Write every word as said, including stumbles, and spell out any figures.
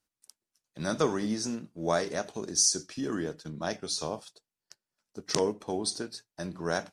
Another reason why Apple is superior to Microsoft, the troll posted and grabbed